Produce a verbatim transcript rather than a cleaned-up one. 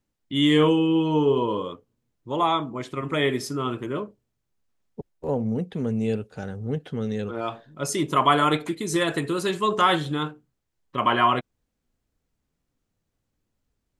E eu vou lá mostrando pra ele, ensinando, entendeu? Pô, muito maneiro, cara, muito maneiro. É. Assim, trabalha a hora que tu quiser, tem todas as vantagens, né? Trabalhar a hora